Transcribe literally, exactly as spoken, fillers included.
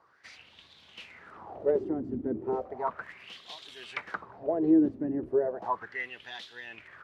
Restaurants have been popping up. Oh, there's a, one here that's been here forever called the Daniel Packer Inn.